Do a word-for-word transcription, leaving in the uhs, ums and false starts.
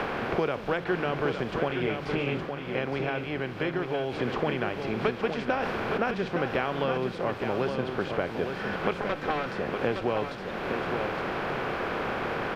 put up record numbers in twenty eighteen, and we have even bigger goals in twenty nineteen. But, but just not, not just from a downloads or from a listens perspective, but from a content as well.